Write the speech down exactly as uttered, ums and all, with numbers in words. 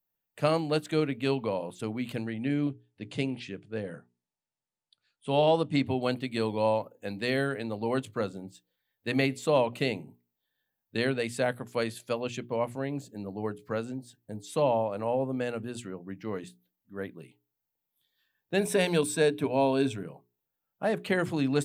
Come, let's go to Gilgal so we can renew the kingship there. So all the people went to Gilgal, and there in the Lord's presence, they made Saul king. There they sacrificed fellowship offerings in the Lord's presence, and Saul and all the men of Israel rejoiced greatly. Then Samuel said to all Israel, I have carefully listened